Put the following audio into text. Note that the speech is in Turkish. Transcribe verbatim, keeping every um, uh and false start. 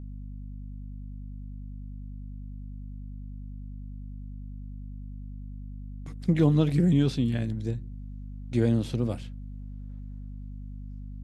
Çünkü onlara güveniyorsun yani bir de. Güven unsuru var.